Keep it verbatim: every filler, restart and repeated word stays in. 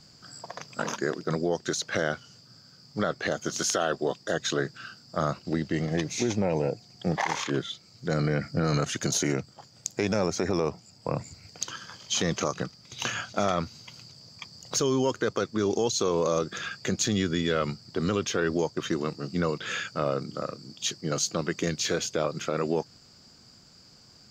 Right there, we're going to walk this path. Not path, it's a sidewalk, actually. Uh, we being, hey, where's Nyla at? Oh, there she is, down there. I don't know if you can see her. Hey, Nyla, say hello. Well, she ain't talking. Um, so we walked that, but we'll also uh, continue the um, the military walk, if you will. You know, uh, uh, you know, stomach in, chest out, and try to walk